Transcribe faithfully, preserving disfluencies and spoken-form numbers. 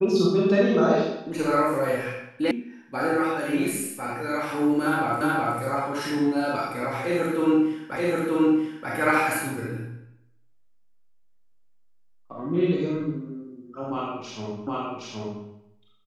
بيس وفين تاني معلش؟ ممكن اعرف رايح لا. بعدين راح مم. باريس، بعد كده راح روما، بعد بعد كده راح برشلونة، بعد كده راح ايفرتون، بعد ايفرتون بعد كده راح استون فيلا. آه، مين اللي جه من روما على برشلونة على برشلونة؟